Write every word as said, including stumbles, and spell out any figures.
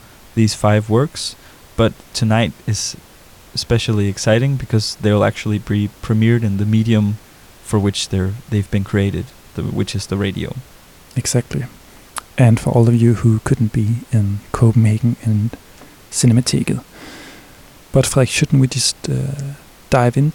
these five works, but tonight is especially exciting because they'll actually be premiered in the medium for which they're they've been created, the, which is the radio. Exactly. And for all of you who couldn't be in Copenhagen and Cinemateket. But Frederik, shouldn't we just uh, dive in